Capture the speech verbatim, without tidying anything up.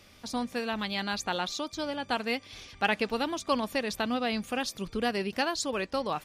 las once de la mañana hasta las ocho de la tarde para que podamos conocer esta nueva infraestructura dedicada sobre todo a